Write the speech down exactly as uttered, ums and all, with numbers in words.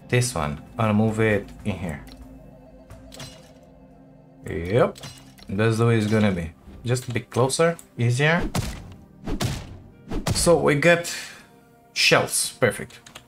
This one. I'm gonna move it in here. Yep. That's the way it's gonna be. Just a bit closer, easier. So we got shells. Perfect.